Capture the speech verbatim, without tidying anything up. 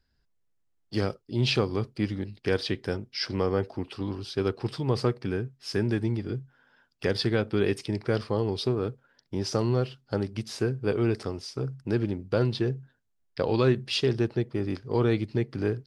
Ya inşallah bir gün gerçekten şunlardan kurtuluruz ya da kurtulmasak bile senin dediğin gibi gerçek hayat böyle etkinlikler falan olsa da insanlar hani gitse ve öyle tanışsa ne bileyim bence ya olay bir şey elde etmek bile değil. Oraya gitmek bile